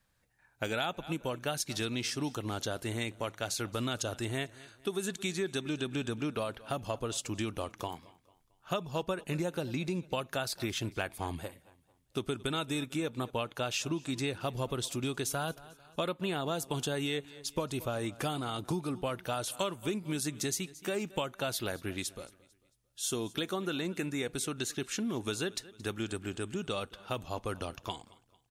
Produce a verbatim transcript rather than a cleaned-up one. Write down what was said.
अगर आप अपनी पॉडकास्ट की जर्नी शुरू करना चाहते हैं, एक पॉडकास्टर बनना चाहते हैं, तो विजिट कीजिए W W W dot hub hopper studio dot com. Hub hopper India का लीडिंग पॉडकास्ट क्रिएशन प्लेटफॉर्म है। तो फिर बिना देर किए अपना पॉडकास्ट शुरू कीजिए हब हॉपर स्टूडियो के साथ और अपनी आवाज पहुंचाइए स्पॉटिफाई, गाना, गूगल पॉडकास्ट और विंक म्यूजिक जैसी कई पॉडकास्ट लाइब्रेरीज पर। So click on the link in the episode description और visit W W W dot hub hopper dot com.